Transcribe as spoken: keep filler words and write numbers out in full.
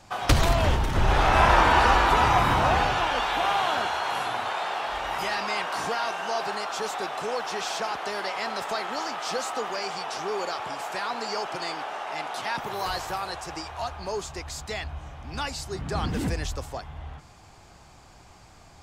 Crowd loving it. Just a gorgeous shot there to end the fight. Really just the way he drew it up. He found the opening and capitalized on it to the utmost extent. Nicely done to finish the fight.